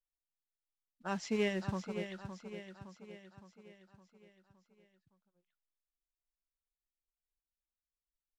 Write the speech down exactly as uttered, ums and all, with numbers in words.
Así es, Juan Camilo. Así es, Juan Camilo.